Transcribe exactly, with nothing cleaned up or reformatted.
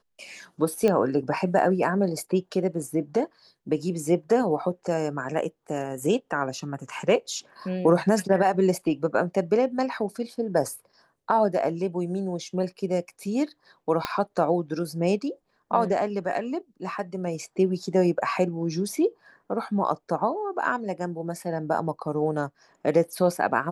بصي هقول لك، بحب قوي اعمل ستيك كده بالزبده. بجيب زبده واحط معلقه زيت علشان ما تتحرقش، امم. واروح نازله بقى بالستيك، ببقى متبلاه بملح وفلفل بس. اقعد اقلبه يمين وشمال كده كتير، واروح حاطه عود روزماري. اقعد امم. اقلب اقلب لحد ما يستوي كده ويبقى حلو وجوسي. اروح مقطعاه وابقى عامله جنبه مثلا بقى مكرونه ريد صوص، ابقى